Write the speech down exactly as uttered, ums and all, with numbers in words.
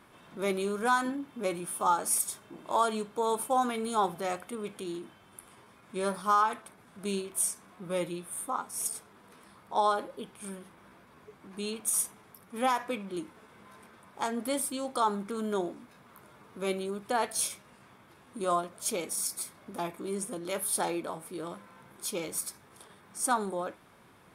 When you run very fast or you perform any of the activity, your heart beats very fast or it beats rapidly, and this you come to know when you touch your chest, that means the left side of your chest somewhat